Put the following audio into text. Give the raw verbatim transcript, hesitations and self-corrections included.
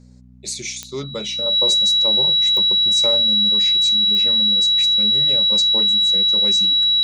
И существует большая опасность того, что потенциальные нарушители режима нераспространения воспользуются этой лазейкой.